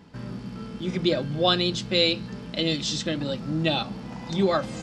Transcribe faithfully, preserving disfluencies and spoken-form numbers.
You could be at one H P, and it's just going to be like, no, you are